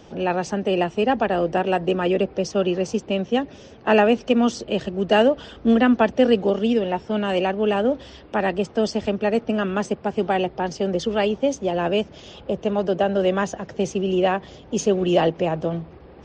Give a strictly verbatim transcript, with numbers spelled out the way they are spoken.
la rasante de la cera para dotarla de mayor espesor y resistencia, a la vez que hemos ejecutado un gran parte recorrido en la zona del arbolado para que estos ejemplares tengan más espacio para la expansión de sus raíces y a la vez estemos dotando de más accesibilidad y seguridad al peatón.